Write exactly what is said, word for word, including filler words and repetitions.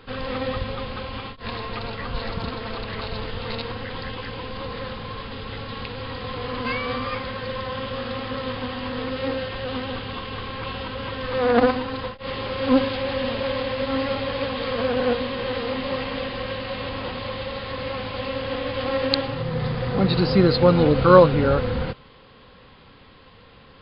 I want you to see this one little girl here.